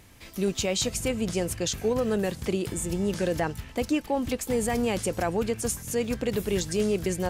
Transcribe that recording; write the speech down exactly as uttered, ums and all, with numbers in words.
для учащихся Введенской школы номер три Звенигорода. Такие комплексные занятия проводятся с целью предупреждения безнаказанности